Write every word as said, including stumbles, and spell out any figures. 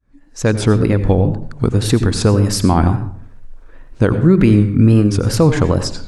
said Sir Leopold with a supercilious smile. "That Ruby means a socialist."